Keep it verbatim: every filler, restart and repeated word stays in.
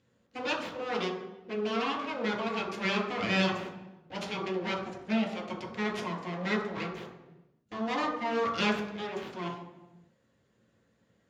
The next morning, when Miranda and Mother had dragged their ass, which had been left with grease at the departure of their loved ones, the little girl asked earnestly,